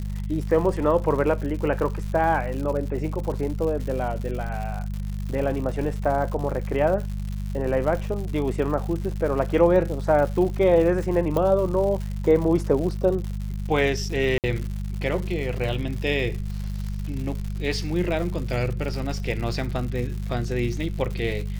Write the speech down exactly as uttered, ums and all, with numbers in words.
y estoy emocionado por ver la película. Creo que está el noventa y cinco por ciento de, de, la, de, la, de la animación está como recreada en el live action. Digo, hicieron ajustes, pero la quiero ver. O sea, tú que eres de cine animado, ¿no? ¿Qué movies te gustan? Pues eh, creo que realmente no, es muy raro encontrar personas que no sean fan de, fans de Disney, porque